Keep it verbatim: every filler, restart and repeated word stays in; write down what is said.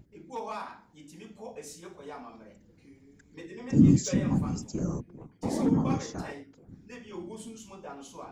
Ipo wa yitimi ko asie koya amamre. Me de me me ti be yam fa. So ba be tai. Ne bi owo sunsun dan so a